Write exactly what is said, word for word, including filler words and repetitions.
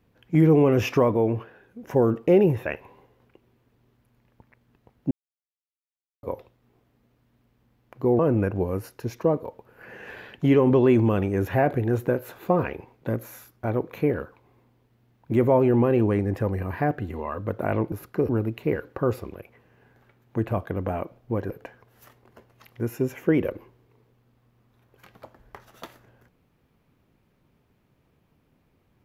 You don't want to struggle for anything. Go on, that was to struggle. You don't believe money is happiness, that's fine. That's, I don't care. Give all your money away and then tell me how happy you are, but I don't really care, personally. We're talking about what is it? This is freedom.